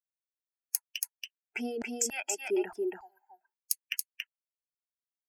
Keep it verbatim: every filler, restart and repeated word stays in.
Pitie e kind hoho